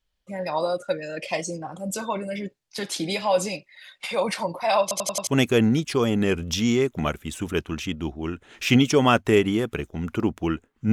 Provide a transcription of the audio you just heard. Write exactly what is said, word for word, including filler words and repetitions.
今天聊得特别的开心呐，但最后真的是就体力耗尽，有种快要... Spune că nicio energie, cum ar fi sufletul și duhul, și nicio materie, precum trupul,